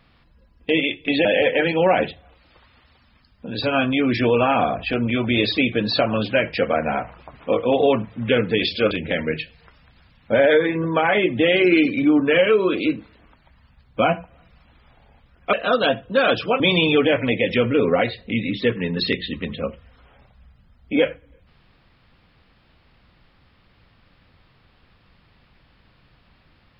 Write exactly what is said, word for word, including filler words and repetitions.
Is everything all right? It's an unusual hour. Shouldn't you be asleep in someone's lecture by now? Or, or, or don't they still in Cambridge? Uh, in my day, you know, it... What? Oh, that nurse. What? Meaning you'll definitely get your blue, right? He's definitely in the six, he's been told. Yeah.